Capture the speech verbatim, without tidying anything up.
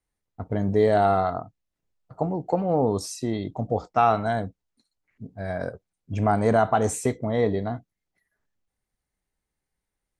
aprender a como, como se comportar, né? De maneira a parecer com ele, né?